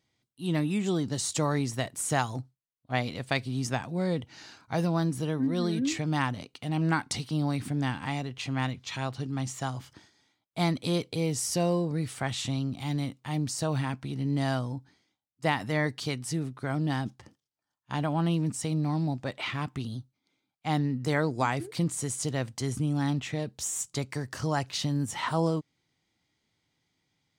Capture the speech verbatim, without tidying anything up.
you know, usually the stories that sell, right, if I could use that word, are the ones that are really mm-hmm. traumatic. And I'm not taking away from that. I had a traumatic childhood myself. And it is so refreshing. And it, I'm so happy to know that there are kids who've grown up, I don't want to even say normal, but happy. And their life mm-hmm. consisted of Disneyland trips, sticker collections, Hello